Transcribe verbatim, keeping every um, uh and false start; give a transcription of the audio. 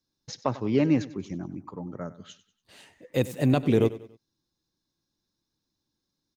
τις παθογένειες που είχε ένα μικρό κράτος. Ε, ένα πληρώ...